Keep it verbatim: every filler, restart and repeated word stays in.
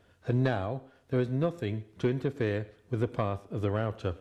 and now there is nothing to interfere with the path of the router.